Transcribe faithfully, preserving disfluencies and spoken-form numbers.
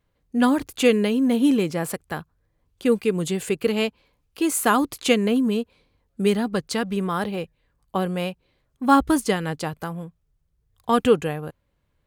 North Chennai نہیں لے جا سکتا کیونکہ مجھے فکر ہے کہ ساؤتھ چنئی میں میرا بچہ بیمار ہے اور میں واپس جانا چاہتا ہوں۔ (Auto driver)